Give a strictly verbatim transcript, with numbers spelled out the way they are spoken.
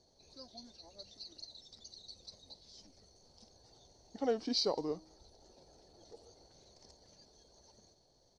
这红血肠还治不了。你看那有匹小的。